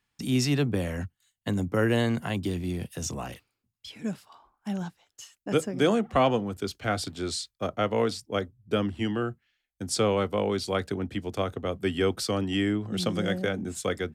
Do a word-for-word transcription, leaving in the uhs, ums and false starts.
is easy to bear, and the burden I give you is light. Beautiful. I love it. That's the, the only problem with this passage is uh, I've always liked dumb humor. And so I've always liked it when people talk about the yoke's on you or something yes. like that. And it's like a